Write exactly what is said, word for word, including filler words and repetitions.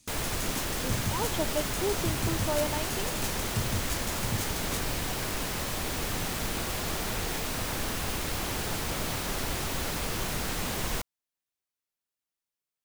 Is all chocolate too simple for your liking?